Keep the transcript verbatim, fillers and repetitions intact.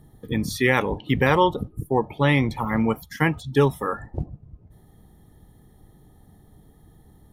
In Seattle, he battled for playing time with Trent Dilfer.